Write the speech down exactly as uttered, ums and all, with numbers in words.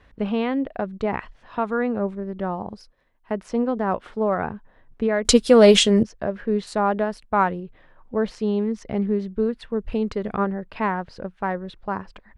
The hand of death, hovering over the dolls, had singled out Flora, the articulations of whose sawdust body were seams and whose boots were painted on her calves of fibrous plaster.